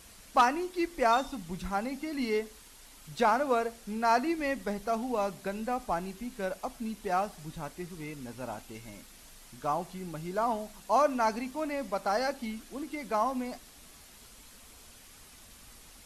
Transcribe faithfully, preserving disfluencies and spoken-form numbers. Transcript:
पानी की प्यास बुझाने के लिए जानवर नाली में बहता हुआ गंदा पानी पीकर अपनी प्यास बुझाते हुए नजर आते हैं। गांव की महिलाओं और नागरिकों ने बताया कि उनके गांव में